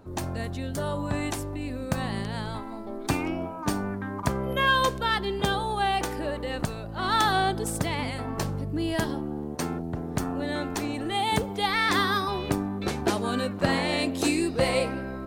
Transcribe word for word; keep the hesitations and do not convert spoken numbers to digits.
that you'll always be around. Nobody nowhere could ever understand. Pick me up when I'm feeling down. I wanna thank you, babe,